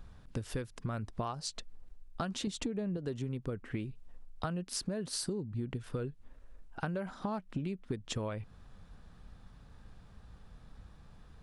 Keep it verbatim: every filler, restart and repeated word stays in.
The fifth month passed, and she stood under the juniper tree, and it smelled so beautiful, and her heart leaped with joy.